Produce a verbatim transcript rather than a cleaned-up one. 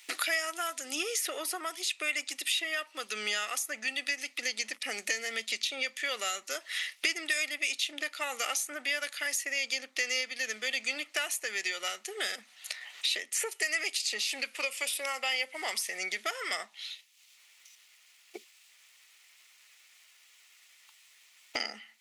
Kayalardı. Niyeyse o zaman hiç böyle gidip şey yapmadım ya. Aslında günübirlik bile gidip hani denemek için yapıyorlardı. Benim de öyle bir içimde kaldı. Aslında bir ara Kayseri'ye gelip deneyebilirim. Böyle günlük ders de veriyorlar değil mi? Şey, sırf denemek için. Şimdi profesyonel ben yapamam senin gibi ama. Hı.